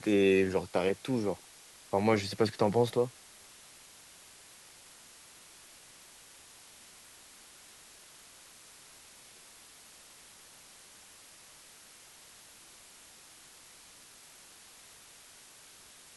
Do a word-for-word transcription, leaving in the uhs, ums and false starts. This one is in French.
t'es, genre, t'arrêtes tout, genre. Enfin, moi, je sais pas ce que t'en penses, toi.